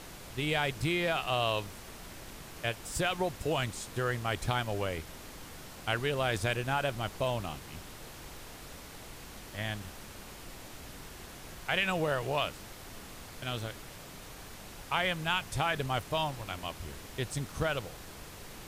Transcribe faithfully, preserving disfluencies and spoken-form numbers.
the idea of, at several points during my time away, I realized I did not have my phone on me. And I didn't know where it was. And I was like, I am not tied to my phone when I'm up here. It's incredible.